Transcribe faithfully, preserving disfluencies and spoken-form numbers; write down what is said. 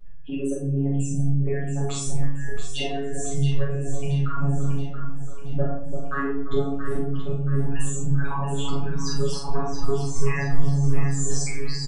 He was a man, very much so, generous and grace and clever. But I don't think he was in college, was was was was sisters.